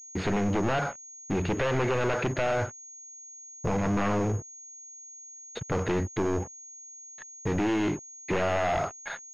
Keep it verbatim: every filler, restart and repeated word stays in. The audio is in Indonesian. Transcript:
di Senin Jumat ya kita yang megang anak kita, mau nggak mau seperti itu. Jadi ya